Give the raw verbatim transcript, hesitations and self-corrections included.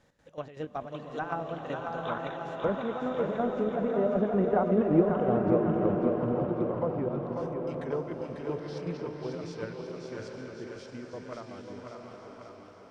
O sea, es el Papa Nicolau, entre otros. Pero este mecano que están sin casi de hacer necesitar a mí me dio. Y creo que contigo sí lo puede hacer, si es que sirva para algo.